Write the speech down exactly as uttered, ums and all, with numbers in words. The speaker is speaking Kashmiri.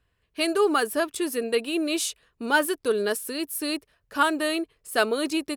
ہندو مذہب چھُ زندگی نِش مَزٕ تُلنَس سۭتۍ سۭتۍ خاندٲنی، سمٲجی تہٕ